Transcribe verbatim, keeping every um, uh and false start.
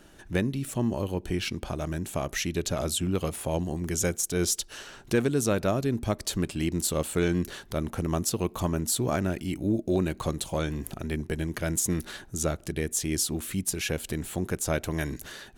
Wenn die vom Europäischen Parlament verabschiedete Asylreform umgesetzt ist, der Wille sei da, den Pakt mit Leben zu erfüllen, dann könne man zurückkommen zu einer E U ohne Kontrollen an den Binnengrenzen, sagte der C S U-Vizechef den Funke-Zeitungen.